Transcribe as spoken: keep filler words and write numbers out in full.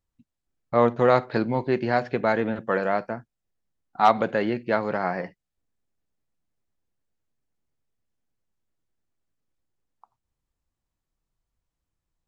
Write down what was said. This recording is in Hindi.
और थोड़ा फिल्मों के इतिहास के बारे में पढ़ रहा था। आप बताइए क्या हो रहा है।